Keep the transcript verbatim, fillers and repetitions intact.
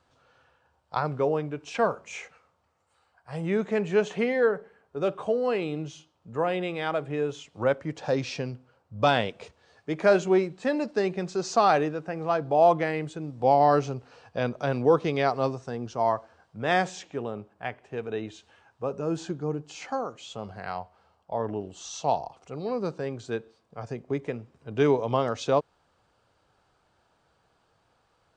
I'm going to church. And you can just hear the coins draining out of his reputation bank. Because we tend to think in society that things like ball games and bars and, and, and working out and other things are masculine activities, but those who go to church somehow are a little soft. And one of the things that I think we can do among ourselves